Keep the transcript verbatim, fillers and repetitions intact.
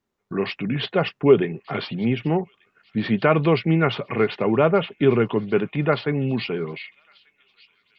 Los turistas pueden, asimismo, visitar dos minas restauradas y reconvertidas en museos.